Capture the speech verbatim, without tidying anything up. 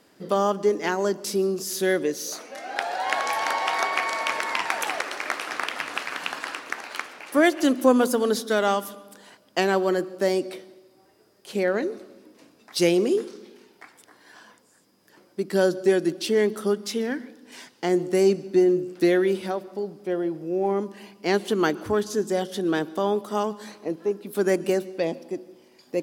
involved in Alateen service. First and foremost, I want to start off, and I want to thank Karen, Jamie, because they're the chair and co-chair, and they've been very helpful, very warm, answering my questions, answering my phone call, and thank you for that gift basket